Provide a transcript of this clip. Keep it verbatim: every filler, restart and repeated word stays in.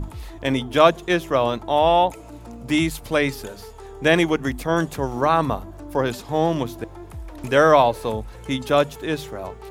and he judged Israel in all these places. Then he would return to Ramah, for his home was there. There also he judged Israel.